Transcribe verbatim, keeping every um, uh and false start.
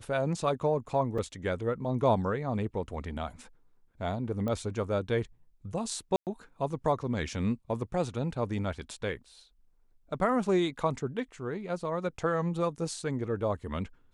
Fence, I called Congress together at Montgomery on April twenty-ninth, and in the message of that date thus spoke of the proclamation of the President of the United States. Apparently contradictory as are the terms of this singular document,